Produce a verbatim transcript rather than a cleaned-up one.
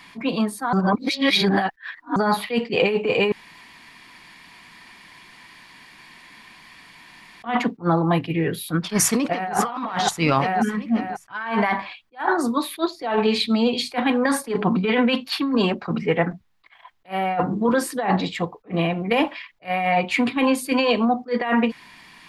Çünkü insan altmış yaşında sürekli evde ev daha çok bunalıma giriyorsun. Kesinlikle ee, hızlan başlıyor. E, Kesinlikle. Aynen. Yalnız bu sosyalleşmeyi işte hani nasıl yapabilirim ve kimle yapabilirim? Ee, burası bence çok önemli. Ee, çünkü hani seni mutlu eden bir